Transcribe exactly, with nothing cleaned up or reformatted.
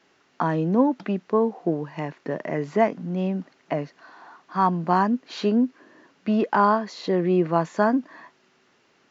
I know People Who Have The exact name as Harbans Singh B R Sreenivasan